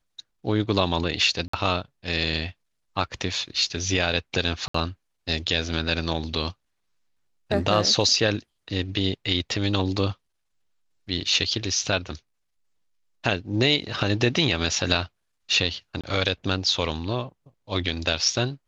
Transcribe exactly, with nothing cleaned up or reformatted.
Uygulamalı işte daha e, aktif işte ziyaretlerin falan e, gezmelerin olduğu Hı yani daha hı. sosyal e, bir eğitimin olduğu bir şekil isterdim. Ha, ne hani dedin ya mesela şey hani öğretmen sorumlu o gün dersten